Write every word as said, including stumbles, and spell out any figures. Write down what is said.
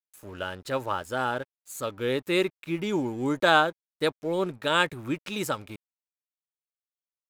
फुलांच्या व्हाजार सगळेतेर किडी हुळहुळटात तें पळोवन गांठ विटली सामकी.